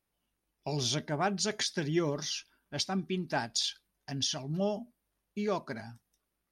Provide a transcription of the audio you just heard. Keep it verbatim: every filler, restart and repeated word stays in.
Els acabats exteriors estan pintats en salmó i ocre.